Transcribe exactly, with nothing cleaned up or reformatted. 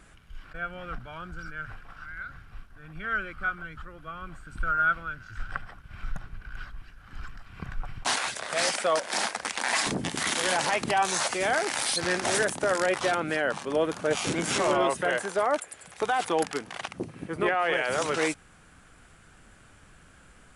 They have all their bombs in there. Oh, yeah? And here they come and they throw bombs to start avalanches. Okay, so we're going to hike down the stairs, and then we're going to start right down there, below the cliff. And you see where oh, those okay. fences are? So that's open. There's no yeah, cliffs. Yeah, that looks...